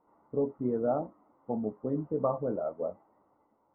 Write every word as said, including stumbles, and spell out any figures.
Propiedad como puente bajo el agua.